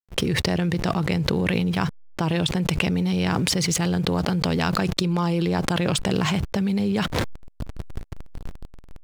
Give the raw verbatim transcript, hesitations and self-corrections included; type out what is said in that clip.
yhteydenpitoagentuuriin ja tarjousten tekeminen ja se sisällön tuotanto ja kaikki maili ja tarjousten lähettäminen ja